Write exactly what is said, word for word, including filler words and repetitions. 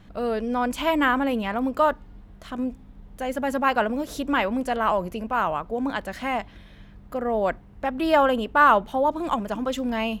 เออนอนแช่น้ำอะไรเงี้ยแล้วมึงก็ทำใจสบายๆก่อนแล้วมึงก็คิดใหม่ว่ามึงจะลาออกจริงๆเปล่าอ่ะกูว่ามึงอาจจะแค่โกรธแป๊บเดียวอะไรอย่างงี้เปล่าเพราะว่าเพิ่งออกมาจากห้องประชุมไง